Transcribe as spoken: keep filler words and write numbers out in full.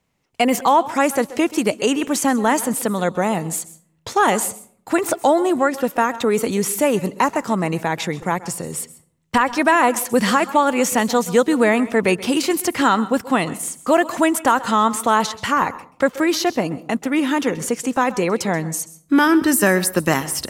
And is all priced at fifty to eighty percent less than similar brands. Plus, Quince only works with factories that use safe and ethical manufacturing practices. Pack your bags with high-quality essentials you'll be wearing for vacations to come with Quince. Go to quince.com slash pack for free shipping and three hundred sixty-five day returns. Mom deserves the best,